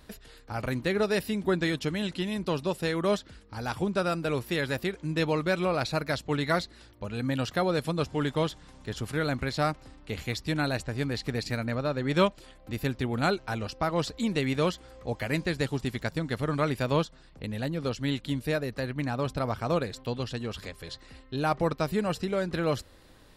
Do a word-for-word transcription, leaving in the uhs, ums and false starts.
al reintegro de cincuenta y ocho mil quinientos doce euros a la Junta de Andalucía, es decir, devolverlo a las arcas públicas por el menoscabo de fondos públicos que sufrió la empresa que gestiona la estación de esquí de Sierra Nevada debido, dice el tribunal, a los pagos indebidos o carentes de justificación que fueron realizados en el año dos mil quince a determinados trabajadores, todos ellos jefes. La aportación osciló entre los